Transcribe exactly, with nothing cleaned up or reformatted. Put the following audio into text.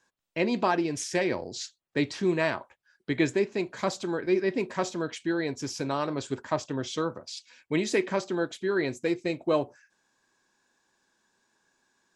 anybody in sales, they tune out because they think customer, they, they think customer experience is synonymous with customer service. When you say customer experience, they think, well,